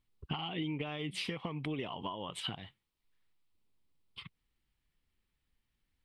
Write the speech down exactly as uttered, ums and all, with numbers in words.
他应该切换不了吧？我猜。